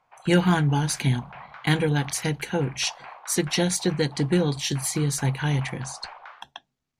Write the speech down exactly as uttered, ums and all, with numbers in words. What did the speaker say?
Johann Boskamp, Anderlecht's head coach, suggested that De Bilde should see a psychiatrist.